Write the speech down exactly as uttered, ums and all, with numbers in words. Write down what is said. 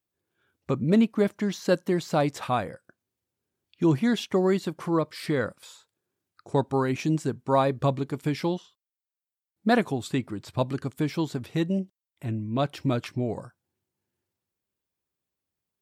But many grifters set their sights higher. You'll hear stories of corrupt sheriffs, corporations that bribe public officials, medical secrets public officials have hidden, and much, much more.